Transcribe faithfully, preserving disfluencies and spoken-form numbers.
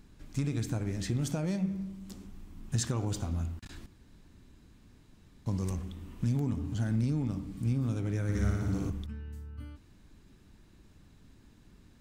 Tiene que estar bien. Si no está bien, es que algo está mal. Con dolor. Ninguno. O sea, ni uno. Ni uno debería de quedar con dolor.